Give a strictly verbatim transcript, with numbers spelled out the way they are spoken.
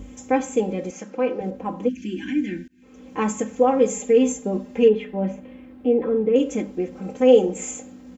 expressing their disappointment publicly either, as the florist's Facebook page was inundated with complaints.